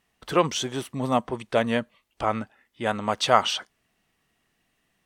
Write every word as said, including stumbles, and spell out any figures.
którą przywiózł mu na powitanie pan Jan Maciaszek.